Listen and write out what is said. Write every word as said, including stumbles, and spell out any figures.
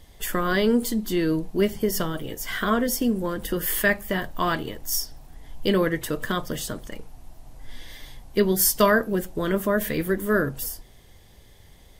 trying to do with his audience? How does he want to affect that audience in order to accomplish something? It will start with one of our favorite verbs.